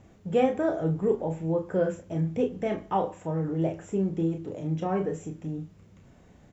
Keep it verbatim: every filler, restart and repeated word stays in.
gather a group of workers and take them out for a relaxing day to enjoy the city